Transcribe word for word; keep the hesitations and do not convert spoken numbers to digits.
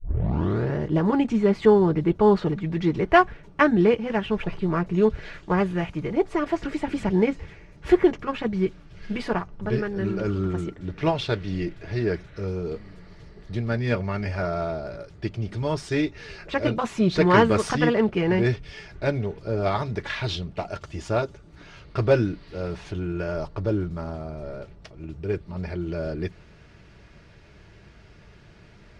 لا مونيتيزاسيون دي ديبونس ولا دو بودجي دو ليتا ام لا. هذا عشان باش نحكيو معاك اليوم معز احتداد. هاد الساعه نفسروا فيسع فيسع للناس فكره بلونش ابيي بسرعه قبل ما نفصل. البلونش ابيي هي d'une manière معناها تكنيكمون سي بشكل بسيط معز قدر الامكان انه عندك حجم تاع اقتصاد قبل في قبل ما البلاد معناها